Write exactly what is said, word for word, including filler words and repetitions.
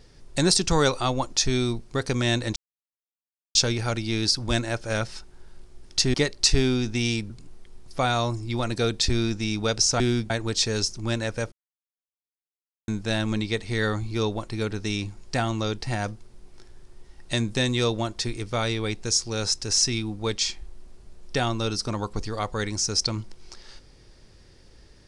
In this tutorial, I want to recommend and show you how to use WinFF to get to the file. You want to go to the website, which is WinFF, and then when you get here, you'll want to go to the Download tab, and then you'll want to evaluate this list to see which download is going to work with your operating system.